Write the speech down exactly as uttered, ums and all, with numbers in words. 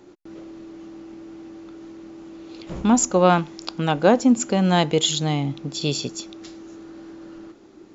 москва нагатинская набережная десять